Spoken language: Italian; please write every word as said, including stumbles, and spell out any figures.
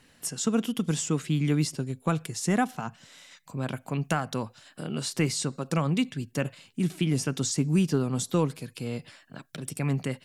soprattutto per suo figlio, visto che qualche sera fa, come ha raccontato eh, lo stesso patron di Twitter, il figlio è stato seguito da uno stalker che ha praticamente